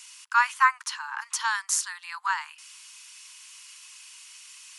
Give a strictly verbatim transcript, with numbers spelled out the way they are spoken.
Guy thanked her and turned slowly away.